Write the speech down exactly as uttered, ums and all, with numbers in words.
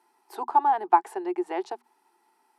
Hinzu komme eine wachsende Gesellschaft